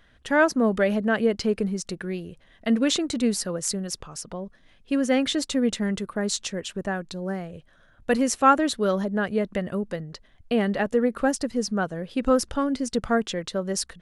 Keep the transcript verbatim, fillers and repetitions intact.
Charles Mowbray had not yet taken his degree, and wishing to do so as soon as possible, he was anxious to return to Christ Church without delay. But his father's will had not yet been opened, and, at the request of his mother, he postponed his departure till this could